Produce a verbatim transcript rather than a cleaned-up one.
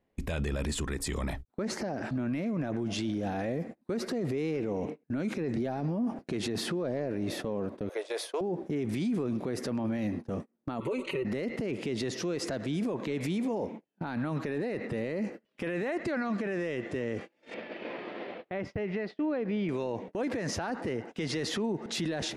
della risurrezione. Questa non è una bugia, eh? Questo è vero. Noi crediamo che Gesù è risorto, che Gesù è vivo in questo momento. Ma voi credete che Gesù sta vivo, che è vivo? Ah, non credete, eh? Credete o non credete? E se Gesù è vivo, voi pensate che Gesù ci lascia